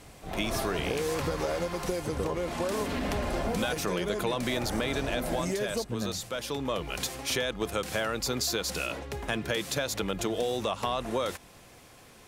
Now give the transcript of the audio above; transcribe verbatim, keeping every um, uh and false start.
P three. Naturally, the Colombian's maiden F one test was a special moment, shared with her parents and sister, and paid testament to all the hard work